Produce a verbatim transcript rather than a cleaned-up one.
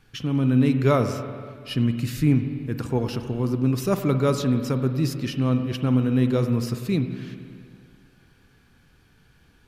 ישנם ענני גז שמקיפים את החור השחור הזה. בנוסף לגז שנמצא בדיסק, ישנם ענני גז נוספים